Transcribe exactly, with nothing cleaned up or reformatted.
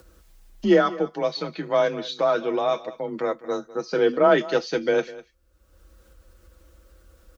que é a população que vai no estádio lá para comprar, para celebrar, e que a C B F